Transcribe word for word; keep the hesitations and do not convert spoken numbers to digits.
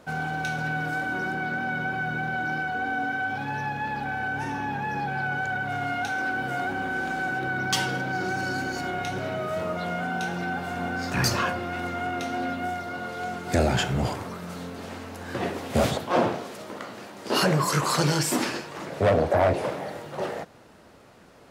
تعال يلا عشان نخرج. يلا هنخرج خلاص. يلا تعالي.